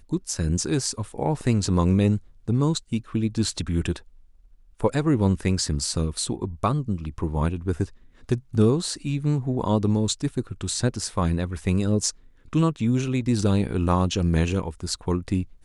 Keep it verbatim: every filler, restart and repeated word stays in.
Good sense is, of all things among men, the most equally distributed. For everyone thinks himself so abundantly provided with it, that those even who are the most difficult to satisfy in everything else do not usually desire a larger measure of this quality